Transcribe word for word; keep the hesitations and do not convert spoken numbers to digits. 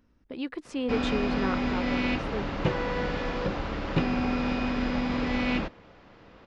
But you could see that she was not properly asleep.